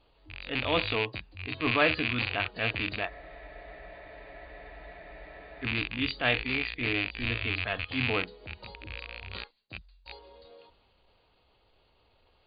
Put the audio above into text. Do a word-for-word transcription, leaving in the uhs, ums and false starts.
and also it provides a good tactile feedback. Distribute this typing experience with the ThinkPad keyboard.